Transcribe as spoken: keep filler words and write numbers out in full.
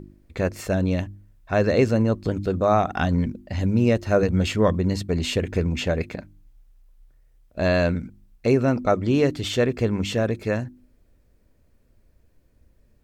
الشركات الثانية. هذا أيضا يعطي انطباع عن أهمية هذا المشروع بالنسبة للشركة المشاركة. أيضا قابلية الشركة المشاركة